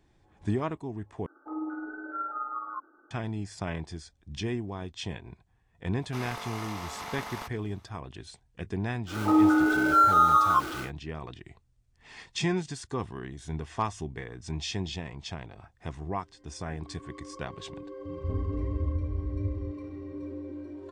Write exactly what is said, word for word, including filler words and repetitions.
The article reports Chinese scientist J Y Chen, an internationally respected paleontologist at the Nanjing Institute of Paleontology and Geology. Chen's discoveries in the fossil beds in Xinjiang, China, have rocked the scientific establishment.